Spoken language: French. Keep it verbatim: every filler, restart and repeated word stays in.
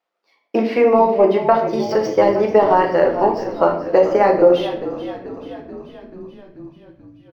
Il fut membre du Parti social-libéral venstre, placé à gauche.